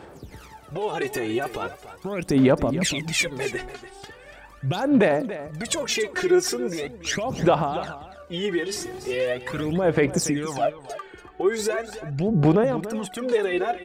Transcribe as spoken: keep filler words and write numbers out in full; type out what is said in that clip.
Bu haritayı yapan, bu haritayı yapan bir şey düşünmedi. Ben de birçok şey kırılsın diye çok daha iyi bir e, kırılma efekti silahı var. O yüzden bu buna yaptığımız tüm deneyler